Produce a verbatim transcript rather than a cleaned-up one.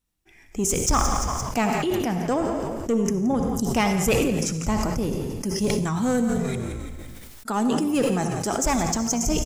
thì sẽ chọn càng ít càng tốt, từng thứ một thì càng dễ để mà chúng ta có thể thực hiện nó hơn. Có những cái việc mà rõ ràng là trong danh sách